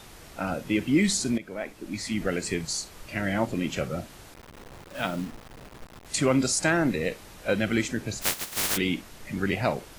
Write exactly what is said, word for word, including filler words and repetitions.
uh, the abuse and neglect that we see relatives carry out on each other, um, to understand it, an evolutionary perspective really, can really help.